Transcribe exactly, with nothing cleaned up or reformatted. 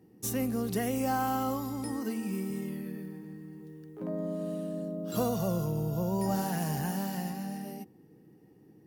Single day of the year, oh, oh, oh I